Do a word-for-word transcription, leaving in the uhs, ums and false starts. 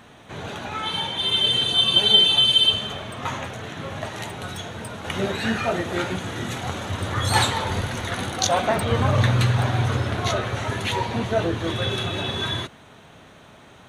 Tata